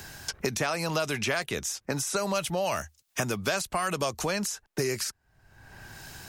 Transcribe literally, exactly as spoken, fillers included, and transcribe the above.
Italian leather jackets, and so much more. And the best part about Quince, they ex-